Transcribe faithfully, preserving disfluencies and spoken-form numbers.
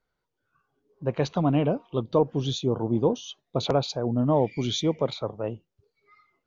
D'aquesta manera, l'actual posició Rubí dos passarà a ser una nova posició per servei.